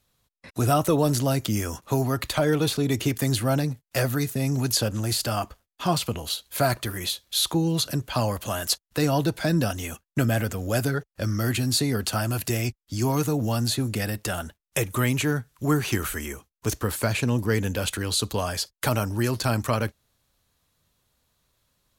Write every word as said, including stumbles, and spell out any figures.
Without the ones like you, who work tirelessly to keep things running, everything would suddenly stop. Hospitals, factories, schools, and power plants, they all depend on you. No matter the weather, emergency, or time of day, you're the ones who get it done. At Grainger, we're here for you. With professional-grade industrial supplies, count on real-time product